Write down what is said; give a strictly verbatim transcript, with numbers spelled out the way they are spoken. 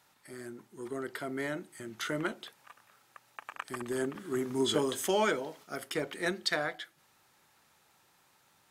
and we're going to come in and trim it and then remove it. So the foil I've kept intact